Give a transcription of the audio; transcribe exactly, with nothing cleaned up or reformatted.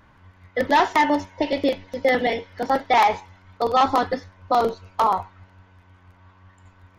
The blood samples taken to determine cause of death were lost or disposed of.